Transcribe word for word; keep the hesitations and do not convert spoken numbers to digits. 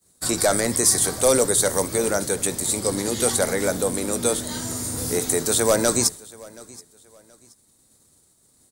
Lógicamente, todo lo que se rompió durante ochenta y cinco minutos se arregla en dos minutos. Este, entonces, bueno, no quise...